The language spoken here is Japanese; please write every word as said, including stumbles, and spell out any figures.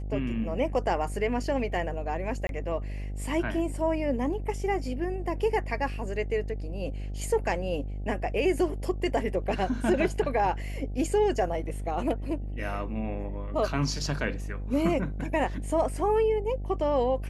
時のね、ことは忘れましょうみたいなのがありましたけど、最近そういう何かしら自分だけがタガ外れてる時に、密かになんか映像を撮ってたりとかする人がいそうじゃないですか。いやもう監視社会ですよ。ね、だからそそういうねことを考